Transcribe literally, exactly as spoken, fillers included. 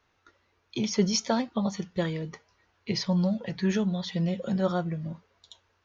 Il se distingue pendant cette période, et son nom est toujours mentionné honorablement.